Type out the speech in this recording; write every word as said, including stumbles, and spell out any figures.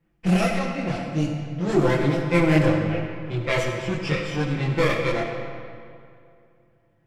Tra i candidati, due uomini e una donna. In caso di successo diventerebbero